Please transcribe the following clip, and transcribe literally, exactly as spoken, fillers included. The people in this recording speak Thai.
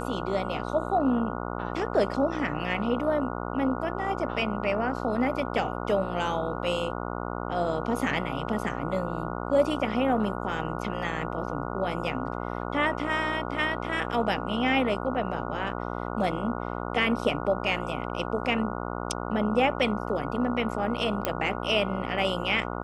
สี่เดือนเนี่ยเขาคงถ้าเกิดเขาหางานให้ด้วยมันก็น่าจะเป็นไปว่าเขาน่าจะเจาะจงเราไปเอ่อภาษาไหนภาษาหนึ่งเพื่อที่จะให้เรามีความชำนาญพอสมควรอย่างถ้าถ้าถ้าถ้าเอาแบบง่ายๆเลยก็เป็นแบบว่าเหมือนการเขียนโปรแกรมเนี่ยไอ้โปรแกรมมันแยกเป็นส่วนที่มันเป็นฟรอนต์เอนด์กับแบ็กเอนด์อะไรอย่างเงี้ย